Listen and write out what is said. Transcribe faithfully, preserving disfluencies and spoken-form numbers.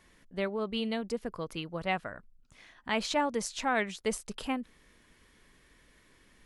There will be no difficulty whatever. I shall discharge this decant...